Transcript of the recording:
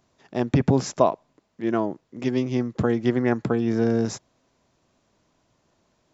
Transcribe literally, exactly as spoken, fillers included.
and people stop, you know, giving him praise, giving them praises.